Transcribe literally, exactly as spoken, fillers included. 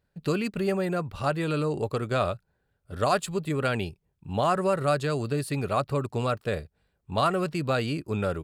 తొలి ప్రియమైన భార్యలలో ఒకరుగా, రాజ్పుత్ యువరాణి, మార్వార్ రాజా ఉదయ్ సింగ్ రాథోడ్ కుమార్తె మానవతీ బాయి ఉన్నారు.